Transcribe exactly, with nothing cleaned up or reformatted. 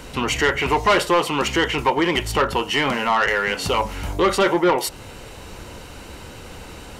some restrictions. We'll probably still have some restrictions, but we didn't get to start till June in our area, so it looks like we'll be able to